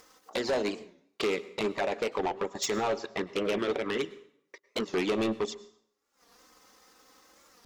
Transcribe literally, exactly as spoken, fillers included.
És a dir, que, encara que com a professionals en tinguem el remei, ens veiem impossible.